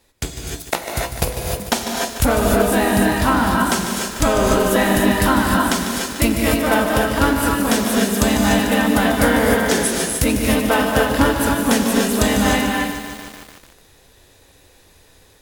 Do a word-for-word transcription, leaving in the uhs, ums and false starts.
Pros and cons, pros and cons. Thinking about the consequences when I feel my urges. Thinking about the consequences when I